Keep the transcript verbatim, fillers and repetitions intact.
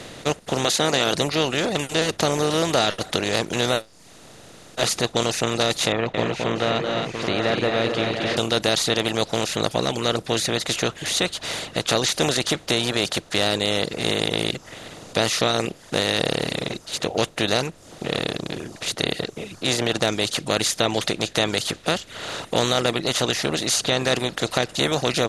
kurmasına da yardımcı oluyor. Hem de tanınırlığını da arttırıyor. Hem üniversite konusunda, çevre konusunda, işte ileride belki yurt dışında ders verebilme konusunda falan bunların pozitif etkisi çok yüksek. E, çalıştığımız ekip de iyi bir ekip. Yani e, ben şu an e, işte ODTÜ'den e, işte İzmir'den bir ekip var, İstanbul Teknik'ten bir ekip var. Onlarla birlikte çalışıyoruz. İskender Gökalp diye bir hoca